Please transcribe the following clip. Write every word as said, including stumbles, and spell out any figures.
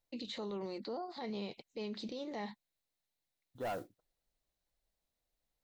güç olur muydu? Hani benimki değil de. Ya